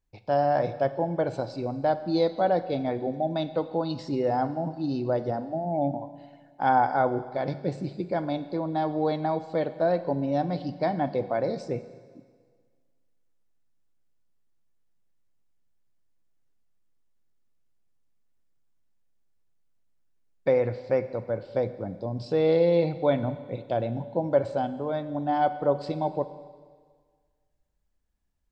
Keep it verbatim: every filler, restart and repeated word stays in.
Esta, esta conversación da pie para que en algún momento coincidamos y vayamos a, a buscar específicamente una buena oferta de comida mexicana, ¿te parece? Perfecto, perfecto. Entonces, bueno, estaremos conversando en una próxima oportunidad.